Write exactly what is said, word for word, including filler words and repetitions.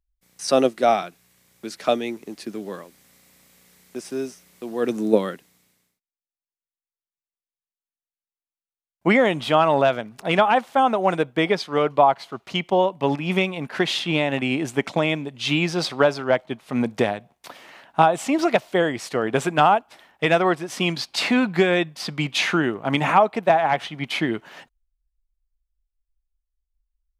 Son of God, who is coming into the world. This is the word of the Lord. We are in John eleven. You know, I've found that one of the biggest roadblocks for people believing in Christianity is the claim that Jesus resurrected from the dead. Uh, it seems like a fairy story, does it not? In other words, it seems too good to be true. I mean, how could that actually be true?